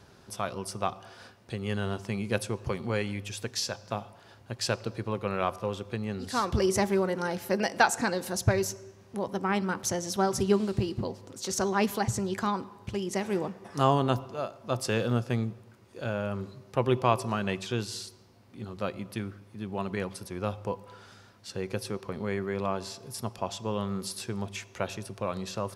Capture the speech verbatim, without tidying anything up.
entitled to that opinion, and I think you get to a point where you just accept that, accept that people are going to have those opinions. You can't please everyone in life, and that's kind of, I suppose, what the mind map says as well to younger people. It's just a life lesson. You can't please everyone. No, and that, that, that's it. And I think um, probably part of my nature is, you know, that you do you do want to be able to do that, but so you get to a point where you realise it's not possible and it's too much pressure to put on yourself.